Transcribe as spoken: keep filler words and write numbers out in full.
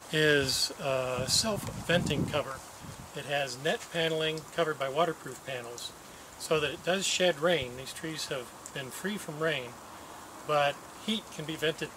is a self-venting cover. It has net paneling covered by waterproof panels so that it does shed rain. These trees have been free from rain, but heat can be vented